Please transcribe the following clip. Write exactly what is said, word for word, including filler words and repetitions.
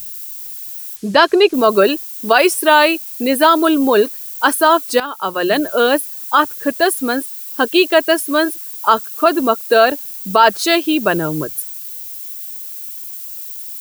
دکنٕکۍ مۄغل وائسرائے نظام الملک اصاف جاہ اولن ٲس اتھ خٕطس منٛز حقیقتس منٛز اکھ خۅد مۄختار بادشٲہی بنٲومٕژ۔